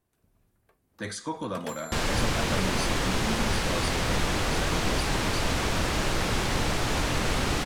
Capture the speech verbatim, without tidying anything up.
Texcoco de Mora és el cap del municipi i una de les ciutats més importants d'aquesta província.